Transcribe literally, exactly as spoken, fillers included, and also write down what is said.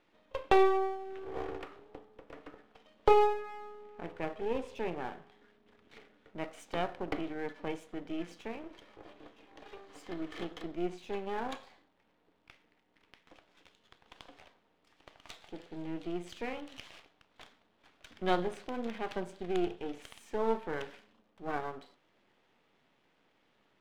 I've got the A string on. Next step would be to replace the D string. So we take the D string out, get the new D string. Now this one happens to be a silver wound